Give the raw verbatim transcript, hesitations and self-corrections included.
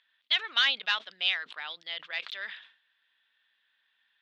Never mind about the mayor, growled Ned Rector.